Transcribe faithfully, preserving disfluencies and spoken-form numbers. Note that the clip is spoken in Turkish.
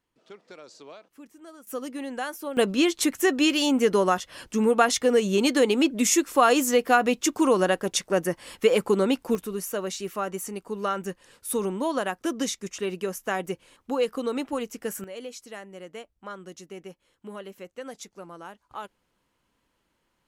Türk lirası var. Fırtınalı salı gününden sonra bir çıktı bir indi dolar. Cumhurbaşkanı yeni dönemi düşük faiz rekabetçi kur olarak açıkladı ve ekonomik kurtuluş savaşı ifadesini kullandı. Sorumlu olarak da dış güçleri gösterdi. Bu ekonomi politikasını eleştirenlere de mandacı dedi. Muhalefetten açıklamalar arttı.